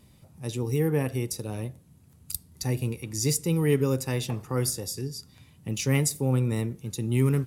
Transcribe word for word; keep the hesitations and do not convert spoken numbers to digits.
as you'll hear about here today, taking existing rehabilitation processes and transforming them into new and